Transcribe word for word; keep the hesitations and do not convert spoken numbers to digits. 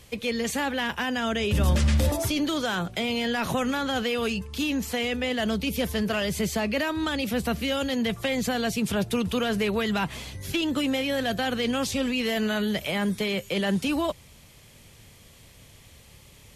Quien les habla, Ana Oreiro. Sin duda, en la jornada de hoy, quince eme, la noticia central es esa gran manifestación en defensa de las infraestructuras de Huelva. Cinco y media de la tarde, no se olviden, ante el antiguo